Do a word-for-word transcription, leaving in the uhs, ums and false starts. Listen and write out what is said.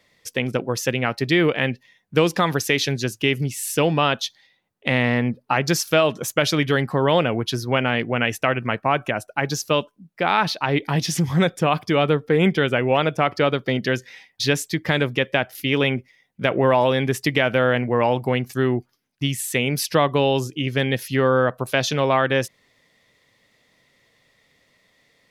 things that we're setting out to do. And those conversations just gave me so much. And I just felt, especially during Corona, which is when I when I started my podcast, I just felt, gosh, I, I just want to talk to other painters. I want to talk to other painters just to kind of get that feeling that we're all in this together and we're all going through these same struggles, even if you're a professional artist.